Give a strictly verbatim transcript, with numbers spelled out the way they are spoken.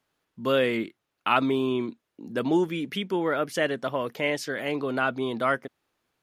But I mean, the movie, people were upset at the whole cancer angle not being dark.